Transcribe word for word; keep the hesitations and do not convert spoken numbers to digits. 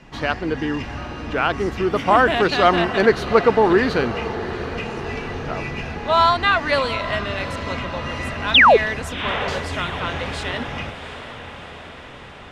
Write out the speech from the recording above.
Happened to be jogging through the park for some inexplicable reason. So. Well, not really an inexplicable reason. I'm here to support the Livestrong Foundation.